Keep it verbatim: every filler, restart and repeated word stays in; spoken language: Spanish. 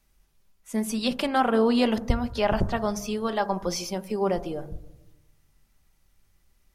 Sencillez que no rehúye los temas que arrastra consigo la composición figurativa.